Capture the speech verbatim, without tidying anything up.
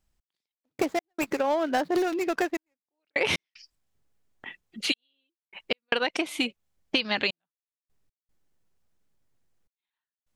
Que sea el microondas, es lo único que se me ocurre. Sí, es verdad que sí. Sí, me rindo.